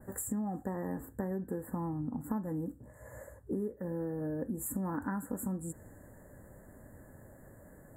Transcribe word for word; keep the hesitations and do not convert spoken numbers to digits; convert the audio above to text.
action en période de fin, en fin d'année et euh, ils sont à un virgule soixante-dix.